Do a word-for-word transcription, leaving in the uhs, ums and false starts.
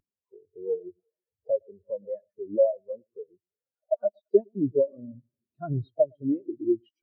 Of course, they're all taken from the actual live run-through. That's definitely got a kind of spontaneity which